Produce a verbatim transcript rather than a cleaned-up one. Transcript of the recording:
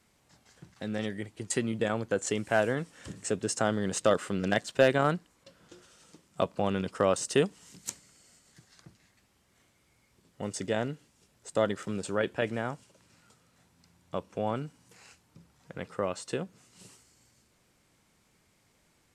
And then you're going to continue down with that same pattern, except this time you're going to start from the next peg on, up one and across two. Once again, starting from this right peg now, up one and across two.